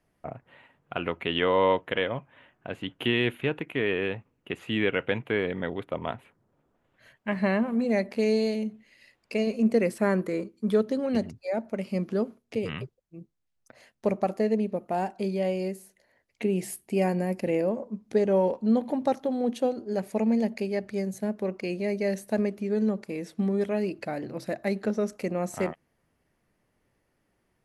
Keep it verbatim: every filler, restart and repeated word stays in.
a, a lo que yo creo. Así que fíjate que, que sí, de repente me gusta más. Ajá, mira, qué, qué interesante. Yo tengo una Ujú, tía, por ejemplo, que ujú, eh, por parte de mi papá, ella es cristiana, creo, pero no comparto mucho la forma en la que ella piensa porque ella ya está metido en lo que es muy radical. O sea, hay cosas que no ah, acepta